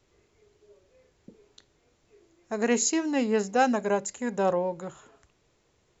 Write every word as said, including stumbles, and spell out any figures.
агрессивная езда на городских дорогах